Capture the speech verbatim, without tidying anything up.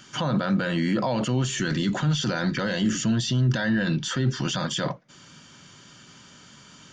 创的版本于澳洲雪梨昆士兰表演艺术中心担任崔普上校。